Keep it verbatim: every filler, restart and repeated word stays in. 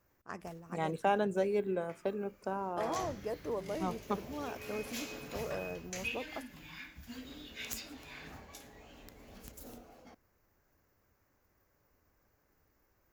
عَجَل، يعني عَجَل فعلًا زي الفيلم بتاع آه بجد والله آه. بيستخدموها كوسيلة تو آآ مواصلات أصلًا.